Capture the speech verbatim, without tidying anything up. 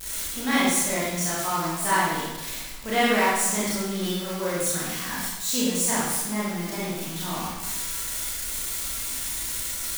He might have spared himself all anxiety, whatever accidental meaning her words might have. She herself never meant anything at all.